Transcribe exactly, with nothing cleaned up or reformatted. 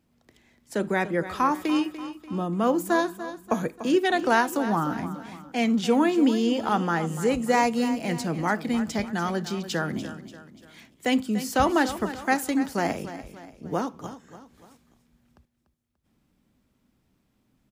So grab your coffee, mimosa, or even a glass of wine and join me on my zigzagging into marketing technology journey. Thank you so much for pressing play. Welcome.